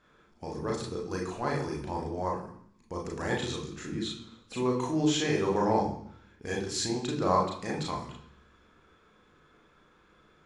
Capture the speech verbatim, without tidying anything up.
while the rest of it lay quietly upon the water. But the branches of the trees threw a cool shade over all, and it seemed to Dot and Tot